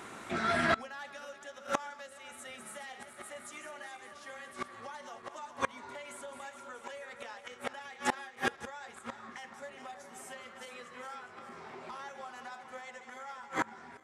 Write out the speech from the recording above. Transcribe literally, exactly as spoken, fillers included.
When I go to the pharmacy, she said, since you don't have insurance, why the fuck would you pay so much for Lyrica? It's nine times the price, and pretty much the same thing as Neuron. I want an upgrade of Neuron.